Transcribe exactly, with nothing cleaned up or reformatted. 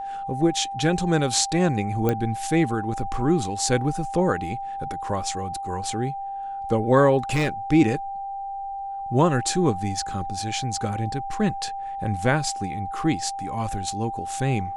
of which gentlemen of standing who had been favored with a perusal said with authority at the Crossroads grocery, "The world can't beat it." One or two of these compositions got into print and vastly increased the author's local fame.